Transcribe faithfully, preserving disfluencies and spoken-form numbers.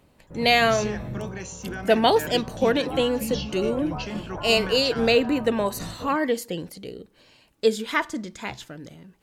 Now, the most important thing to do, and it may be the most hardest thing to do, is you have to detach from them.